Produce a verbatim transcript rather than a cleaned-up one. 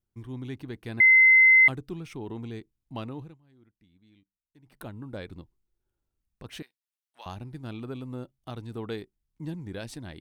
റൂമിലേക്ക് വെക്കാൻ അടുത്തുള്ള ഷോറൂമിലെ മനോഹരമായ ഒരു ടി.വി.യിൽ എനിക്ക് കണ്ണുണ്ടായിരുന്നു, പക്ഷേ വാറന്റി നല്ലതല്ലെന്ന് അറിഞ്ഞതോടെ ഞാൻ നിരാശനായി.